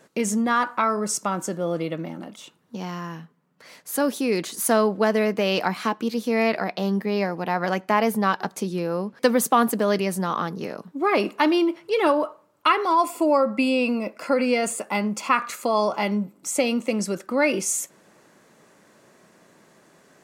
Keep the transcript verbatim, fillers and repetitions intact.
is not our responsibility to manage. Yeah. So huge. So whether they are happy to hear it or angry or whatever, like that is not up to you. The responsibility is not on you. Right. I mean, you know, I'm all for being courteous and tactful and saying things with grace.